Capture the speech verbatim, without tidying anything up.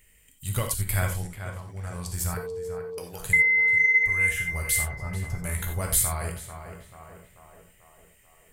You've got to be careful. One of those designs, a looking operation website. I need to make a website